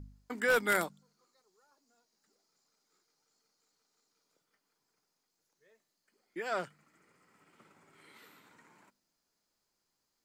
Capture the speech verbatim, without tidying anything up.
I'm good now. Ready? Yeah.